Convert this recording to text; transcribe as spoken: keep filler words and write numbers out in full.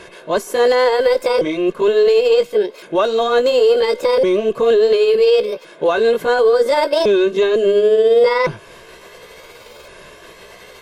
والسلامة من كل إثم والغنيمة من كل بر والفوز بالجنة.